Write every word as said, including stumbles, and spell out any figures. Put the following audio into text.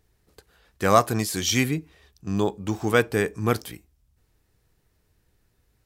Телата ни са живи, но духовете мъртви.